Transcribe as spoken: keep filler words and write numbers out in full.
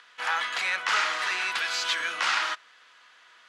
I can't believe it's true.